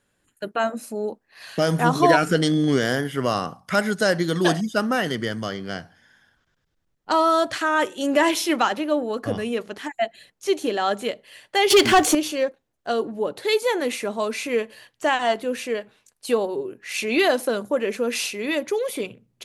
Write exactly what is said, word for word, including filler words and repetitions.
的班夫。班夫国然后家森林公园是吧？它是在这个落基山脉那边吧？应该呃，他应该是吧，这个我可能啊，也不太具体了解，但是他其实，呃，我推荐的时候是在就是九十月份或者说十月中旬